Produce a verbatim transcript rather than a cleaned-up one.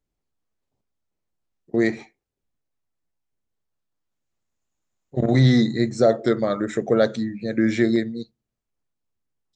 Oui, oui, exactement. Le chocolat qui vient de Jérémy.